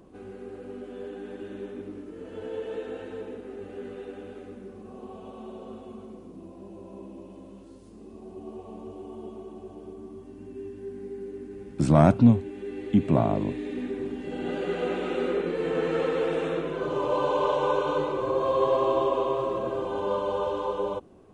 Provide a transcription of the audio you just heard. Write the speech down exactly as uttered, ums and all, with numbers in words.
Zlatno i plavo.